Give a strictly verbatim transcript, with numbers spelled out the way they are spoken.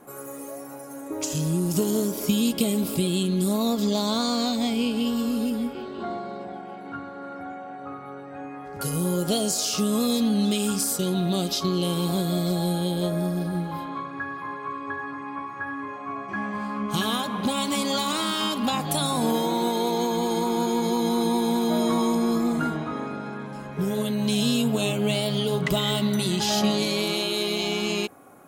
Through the thick and thin of life, God has shown me so much love. Money where lo ba mi ṣe.